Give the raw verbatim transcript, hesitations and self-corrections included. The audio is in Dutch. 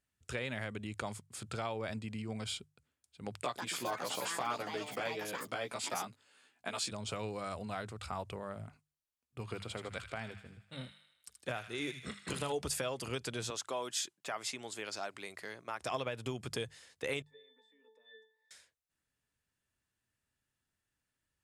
trainer hebben die je kan vertrouwen en die die jongens zeg maar, op tactisch vlak als, als vader een beetje bij, uh, bij kan staan. En als hij dan zo uh, onderuit wordt gehaald door, uh, door Rutte, zou ik dat echt pijnlijk vinden. Mm. Ja, die, terug naar op het veld. Rutte dus als coach. Xavi Simons weer als uitblinker. Maakte allebei de doelpunten. De een